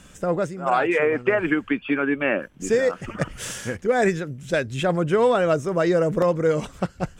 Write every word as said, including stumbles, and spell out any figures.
Stavo quasi in no, braccio. Io, te eri più piccino di me. Sì, tu eri, cioè, diciamo giovane, ma insomma io ero proprio